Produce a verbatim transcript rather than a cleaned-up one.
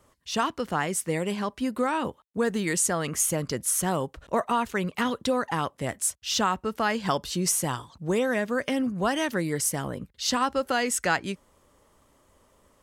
Shopify's there to help you grow. Whether you're selling scented soap or offering outdoor outfits, Shopify helps you sell. Wherever and whatever you're selling, Shopify's got you.